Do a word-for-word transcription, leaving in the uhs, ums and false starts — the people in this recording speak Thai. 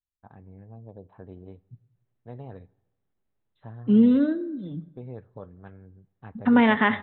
อันนี้น่าจะเป็นทะเลแน่ๆเลยใช่อืมคือเหตุผลมันอาจจะทำไมล่ะคะ